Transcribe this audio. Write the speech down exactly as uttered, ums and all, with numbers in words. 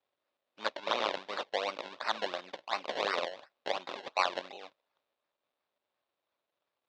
McMillan was born in Cumberland, Ontario, Ontario bilingual.